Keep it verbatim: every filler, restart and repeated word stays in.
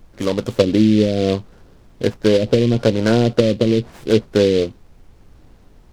kilómetros al día, este, hacer una caminata, tal vez, este,